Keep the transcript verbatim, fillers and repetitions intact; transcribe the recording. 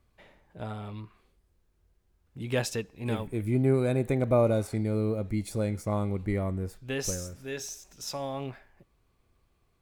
Um, you guessed it. You know, if, if you knew anything about us, you knew a beach slang song would be on this, this playlist. This song